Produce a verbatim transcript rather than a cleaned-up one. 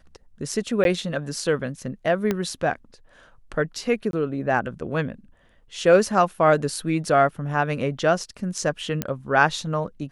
The situation of the servants in every respect, particularly that of the women, shows how far the Swedes are from having a just conception of rational